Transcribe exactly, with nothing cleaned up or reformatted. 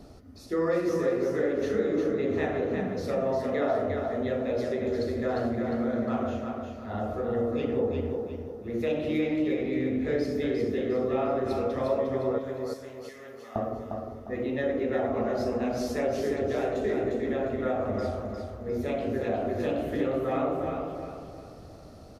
Stories that were very true to be happened happened so long ago, and yet those things have done very much uh, for your people. people. We thank you that you persevered, that your love is told to us, that you never give up on us, and that's so true today too, that you don't give up on us. We thank you for that. We thank you for your love.